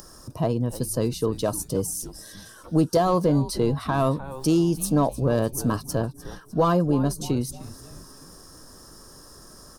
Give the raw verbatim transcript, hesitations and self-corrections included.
campaigner for social justice. We delve into how deeds, not words, matter, why we must choose